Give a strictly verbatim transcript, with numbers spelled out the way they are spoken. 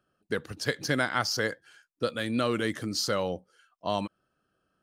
They're protecting an asset that they know they can sell. Um,